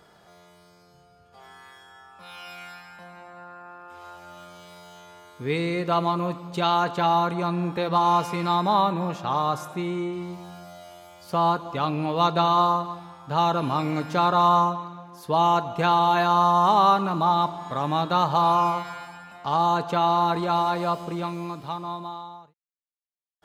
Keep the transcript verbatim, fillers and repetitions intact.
वेदमनुच्चाचार्यन्ते वासिनमनुशास्ति सत्यं वद धर्मं चर स्वाध्यायान् मा प्रमदः आचार्याय प्रियं धनमा।